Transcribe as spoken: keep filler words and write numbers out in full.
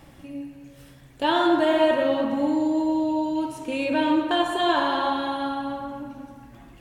Tambero budský vám pasá,